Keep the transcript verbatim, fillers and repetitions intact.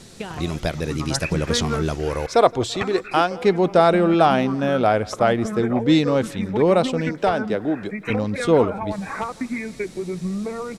di non perdere di vista quello che sono il lavoro. Sarà possibile anche votare online. L'airstylist è Gubino e fin d'ora sono in tanti a Gubbio e non solo.